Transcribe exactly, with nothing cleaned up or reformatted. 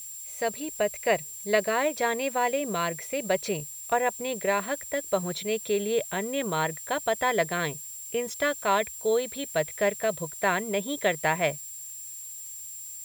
सभी पथकर लगाए जाने वाले मार्ग से बचें और अपने ग्राहक तक पहुंचने के लिए अन्य मार्ग का पता लगाएं। इंस्टाकार्ट कोई भी पथकर का भुगतान नहीं करता है।